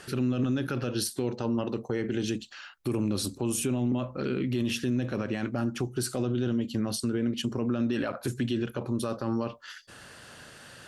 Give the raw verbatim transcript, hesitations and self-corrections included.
yatırımlarını ne kadar riskli ortamlarda koyabilecek durumdasın? Pozisyon alma e, genişliğin ne kadar? Yani ben çok risk alabilirim Ekin. Aslında benim için problem değil. Aktif bir gelir kapım zaten var.